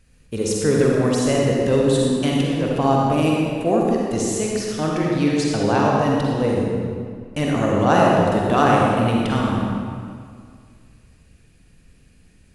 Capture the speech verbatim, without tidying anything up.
It is furthermore said that those who enter the fog bank forfeit the six hundred years allowed them to live, and are liable to die at any time.